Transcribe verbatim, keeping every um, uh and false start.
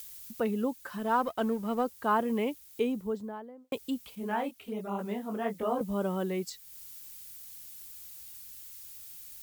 पहिलुक खराब अनुभवक कारणे एहि भोजनालयमे ई खेनाइ खयबामे हमरा डर भऽ रहल अछि।